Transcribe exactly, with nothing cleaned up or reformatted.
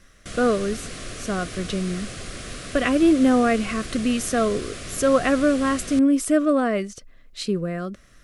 "Suppose," sobbed Virginia. "But I didn't know I'd have to be so, so everlastingly civilized," she wailed.